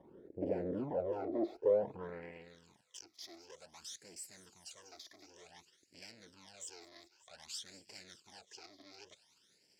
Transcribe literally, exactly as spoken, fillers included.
geldi. Onlar da işte Türkçe ya da başka İslam'da konuşan başka dilleri yenmediğiniz üzerine araştırın, kaynakları okuyan bunları